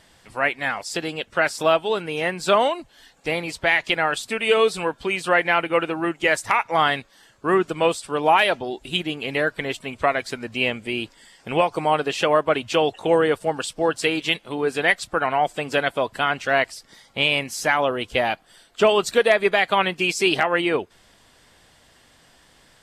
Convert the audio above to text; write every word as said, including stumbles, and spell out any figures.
Right now, sitting at press level in the end zone. Danny's back in our studios, and we're pleased right now to go to the Ruud Guest Hotline. Ruud, the most reliable heating and air conditioning products in the D M V. And welcome onto the show our buddy Joel Corey, a former sports agent who is an expert on all things N F L contracts and salary cap. Joel, it's good to have you back on in D C. How are you?